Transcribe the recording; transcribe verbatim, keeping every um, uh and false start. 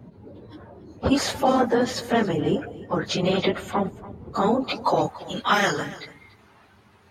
His father's family originated from County Cork in Ireland.